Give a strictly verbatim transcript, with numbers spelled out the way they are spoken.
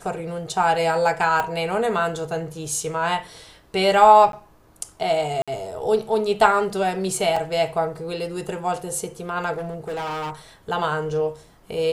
a rinunciare alla carne, non ne mangio tantissima, eh, però eh, ogni, ogni tanto eh, mi serve, ecco, anche quelle due o tre volte a settimana comunque la, la mangio. E